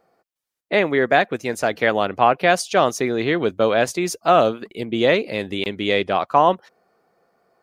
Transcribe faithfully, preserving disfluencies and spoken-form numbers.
And we are back with the Inside Carolina podcast. John Siegley here with Bo Estes of N B A and the N B A dot com.